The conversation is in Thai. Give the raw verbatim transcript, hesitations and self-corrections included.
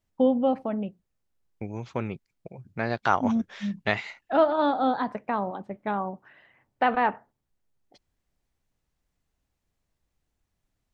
ฮูเวอร์โฟนิกหูโฟนิกโหน่าจะเก่า อืม นะเออเออเอออาจจะเก่าอาจจะเก่าแต่แบบ